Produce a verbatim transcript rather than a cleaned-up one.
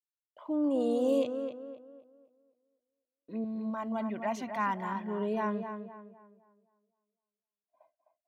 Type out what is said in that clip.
พรุ่งนี้ อืม มันวันหยุดราชการนะ รู้หรือยัง?